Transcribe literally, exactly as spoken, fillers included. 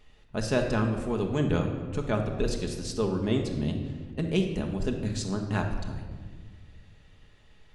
I sat down before the window, took out the biscuits that still remained to me, and ate them with an excellent appetite.